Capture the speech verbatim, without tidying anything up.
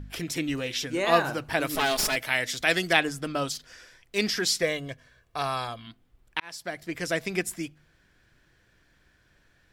continuation yeah. of the pedophile psychiatrist. I think that is the most interesting um, aspect, because I think it's the